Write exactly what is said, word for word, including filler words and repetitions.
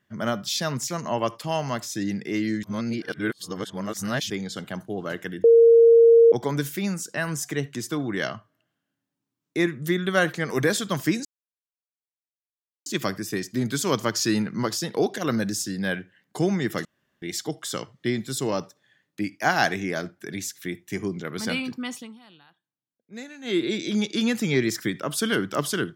Men att känslan av att ta vaccin är ju någonting som kan påverka ditt. Och om det finns en skräckhistoria, är, vill du verkligen, och dessutom finns det ju faktiskt risk. Det är inte så att vaccin, vaccin och alla mediciner kommer ju faktiskt risk också. Det är inte så att det är helt riskfritt till hundra procent. Men det är ju inte mässling heller. Nej, nej, nej. Ing- ingenting är riskfritt. Absolut, absolut.